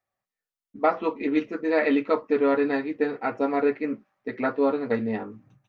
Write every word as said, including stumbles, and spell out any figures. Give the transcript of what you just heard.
Batzuk ibiltzen dira helikopteroarena egiten atzamarrekin teklatuaren gainean.